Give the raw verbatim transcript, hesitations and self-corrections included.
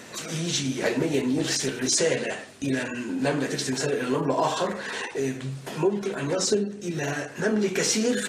يجي علميا يرسل رسالة إلى نملة ترسل رسالة إلى نملة آخر، ممكن أن يصل إلى نمل كثير